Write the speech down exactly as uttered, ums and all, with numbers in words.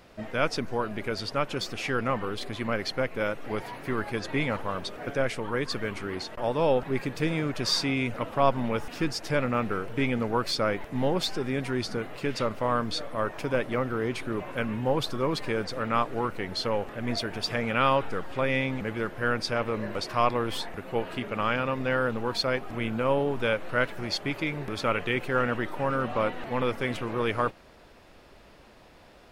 That's important because it's not just the sheer numbers, because you might expect that with fewer kids being on farms, but the actual rates of injuries. Although we continue to see a problem with kids ten and under being in the work site, most of the injuries to kids on farms are to that younger age group, and most of those kids are not working. So that means they're just hanging out, they're playing, maybe their parents have them as toddlers to, quote, keep an eye on them there in the work site. We know that, practically speaking, there's not a daycare on every corner, but one of the things we're really harping